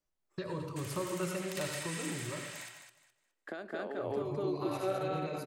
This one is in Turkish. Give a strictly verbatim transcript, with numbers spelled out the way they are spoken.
Şey, orta, ortaokulda senin hiç aşık oldun mu lan? Kanka, Kanka ortaokulda